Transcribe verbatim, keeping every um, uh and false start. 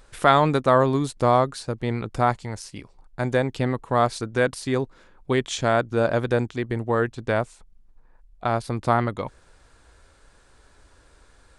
found that our loose dogs had been attacking a seal, and then came across a dead seal which had uh, evidently been worried to death uh, some time ago.